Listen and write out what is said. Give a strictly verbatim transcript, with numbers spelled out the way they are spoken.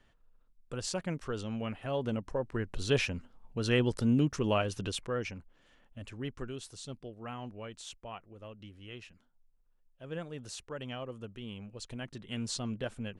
But a second prism, when held in appropriate position, was able to neutralize the dispersion and to reproduce the simple round white spot without deviation. Evidently, the spreading out of the beam was connected in some definite